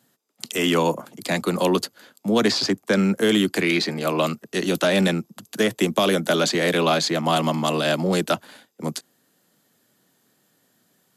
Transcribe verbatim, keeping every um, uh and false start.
ei ole ikään kuin ollut muodissa sitten öljykriisin, jolloin, jota ennen tehtiin paljon tällaisia erilaisia maailmanmalleja ja muita, mutta